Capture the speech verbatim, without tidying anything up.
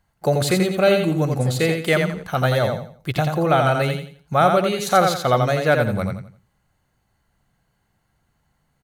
गंसेनिफ्राय गुबुन गंसे केम्प थानायाव बिथांखौ लानानै माबादि चार्ज खालामनाय जादोंमोन?